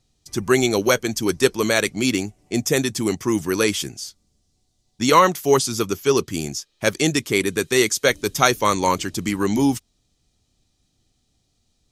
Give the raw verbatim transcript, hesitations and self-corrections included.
to bringing a weapon to a diplomatic meeting intended to improve relations. The armed forces of the Philippines have indicated that they expect the Typhoon launcher to be removed